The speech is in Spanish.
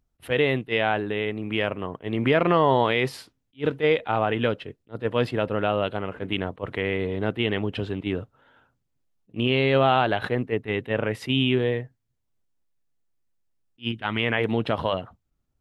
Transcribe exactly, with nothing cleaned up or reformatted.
diferente al de en invierno. En invierno es irte a Bariloche. No te puedes ir a otro lado de acá en Argentina porque no tiene mucho sentido. Nieva, la gente te, te recibe y también hay mucha joda.